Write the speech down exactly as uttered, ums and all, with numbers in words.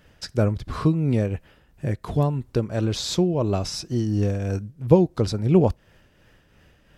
där de typ sjunger eh, Quantum eller Solas i eh, vocalsen i låt.